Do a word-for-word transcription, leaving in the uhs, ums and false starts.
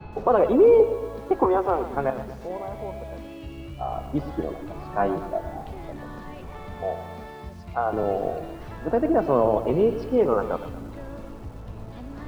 まあ、だからイメージ結構皆さん考えますね。校内放送が意識の近いみたいなあの具体的にはその エヌエイチケー のなんか